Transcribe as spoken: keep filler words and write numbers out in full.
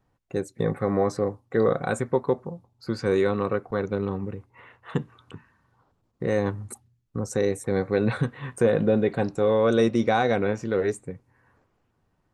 que es bien famoso, que hace poco po- sucedió, no recuerdo el nombre. Eh, no sé, se me fue el, o sea, donde cantó Lady Gaga, no sé si lo viste.